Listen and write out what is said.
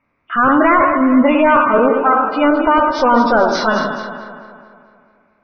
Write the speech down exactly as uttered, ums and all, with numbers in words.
हाम्रा इन्द्रियहरू अत्यन्त चञ्चल छन्।